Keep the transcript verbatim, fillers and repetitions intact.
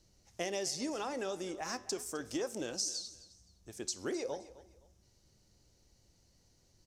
And as you and I know, the act of forgiveness, if it's real,